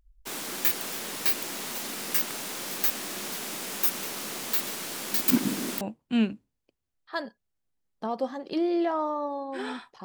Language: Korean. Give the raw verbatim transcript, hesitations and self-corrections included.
어 음. 한 나도 한 일 년